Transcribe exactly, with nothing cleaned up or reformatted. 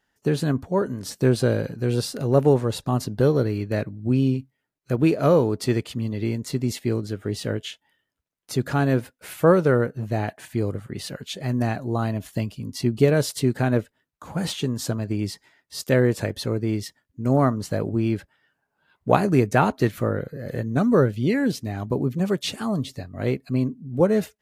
there's an importance, there's a there's a, a level of responsibility that we that we owe to the community and to these fields of research to kind of further that field of research and that line of thinking, to get us to kind of question some of these stereotypes or these norms that we've widely adopted for a number of years now, but we've never challenged them, right? I mean, what if